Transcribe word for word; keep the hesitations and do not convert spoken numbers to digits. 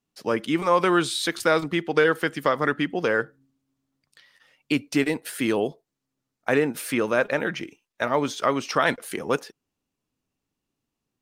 Like, even though there was six thousand people there, fifty-five hundred people there, it didn't feel, I didn't feel that energy. And I was, I was trying to feel it.